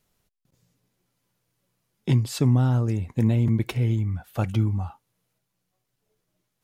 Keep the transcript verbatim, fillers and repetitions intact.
In Somali the name became Faduma.